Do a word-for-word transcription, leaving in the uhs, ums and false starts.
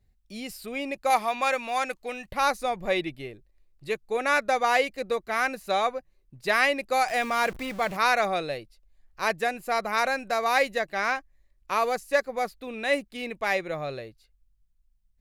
ई सुनि कऽ हमर मन कुण्ठासँ भरि गेल जे कोना दवाइक दोकानसब जानि कऽ एमआरपी बढ़ा रहल अछि आ जनसाधारण दवाइ जकाँ आवश्यक वस्तु नहि कीनि पाबि रहल अछि।